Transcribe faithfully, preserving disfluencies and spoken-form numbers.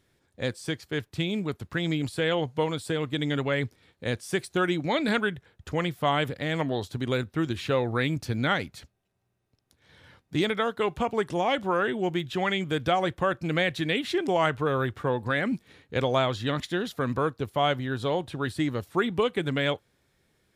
at six fifteen, with the premium sale, bonus sale getting underway at six thirty. one hundred twenty-five animals to be led through the show ring tonight. The Anadarko Public Library will be joining the Dolly Parton Imagination Library program. It allows youngsters from birth to five years old to receive a free book in the mail